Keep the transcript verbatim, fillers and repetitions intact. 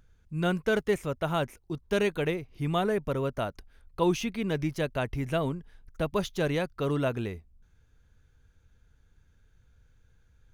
नंतर ते स्वतःच उत्तरेकडे हिमालय पर्वतात कौशिकी नदीच्या काठी जाऊन तपश्चर्या करू लागले.